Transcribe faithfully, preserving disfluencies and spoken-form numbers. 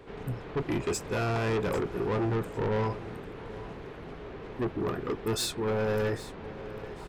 Hope you just died, that would have been wonderful. I think we want to go this way.